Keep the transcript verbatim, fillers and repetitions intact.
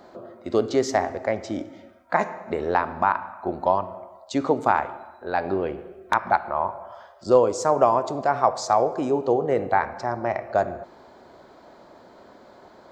thì Tuấn chia sẻ với các anh chị cách để làm bạn cùng con, chứ không phải là người áp đặt nó. Rồi sau đó chúng ta học sáu cái yếu tố nền tảng cha mẹ cần.